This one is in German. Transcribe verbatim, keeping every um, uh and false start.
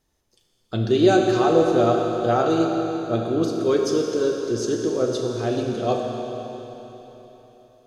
Andrea Carlo Ferrari war Großkreuzritter des Ritterordens vom Heiligen Grab.